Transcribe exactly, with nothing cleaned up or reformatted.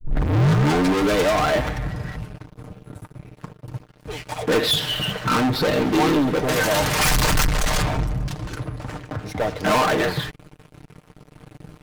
Where they are. Which I'm saying one in the playhall. No, I guess.